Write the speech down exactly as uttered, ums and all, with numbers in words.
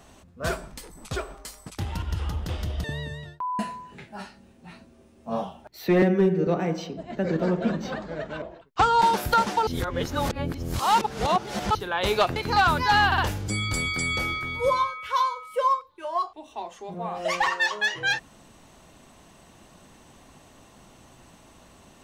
来，这。来来。哦。虽然没得到爱情，但得到了病情。Hello， 喜儿每次都开心。好，我一起来一个挑战。波涛汹涌，不好说话。